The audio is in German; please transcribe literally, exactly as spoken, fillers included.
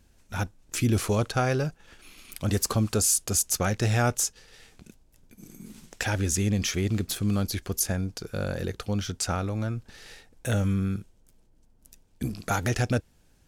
hat viele Vorteile. Und jetzt kommt das, das zweite Herz. Klar, wir sehen, in Schweden gibt es fünfundneunzig Prozent äh, elektronische Zahlungen. Ähm, Bargeld hat